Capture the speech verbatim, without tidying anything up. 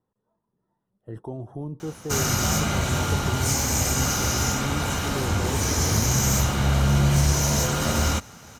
El conjunto se enmarca en un pequeño núcleo gótico.